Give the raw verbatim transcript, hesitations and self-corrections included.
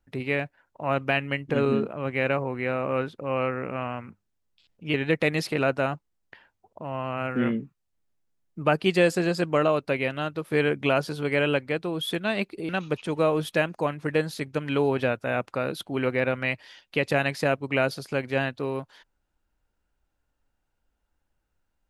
ठीक है। और बैडमिंटन हम्म। वगैरह हो गया, और और अम, ये टेनिस खेला था। और हम्म। बाकी जैसे जैसे बड़ा होता गया ना, तो फिर ग्लासेस वगैरह लग गया, तो उससे ना एक एक ना बच्चों का उस टाइम कॉन्फिडेंस एकदम लो हो जाता है आपका स्कूल वगैरह में, कि अचानक से आपको ग्लासेस लग जाएं तो